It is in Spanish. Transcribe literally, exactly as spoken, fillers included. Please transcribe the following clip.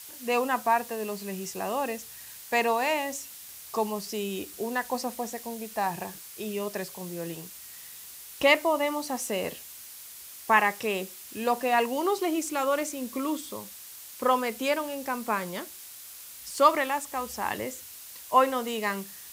de una parte de los legisladores, pero es como si una cosa fuese con guitarra y otra es con violín. ¿Qué podemos hacer para que lo que algunos legisladores incluso prometieron en campaña sobre las causales, hoy no digan,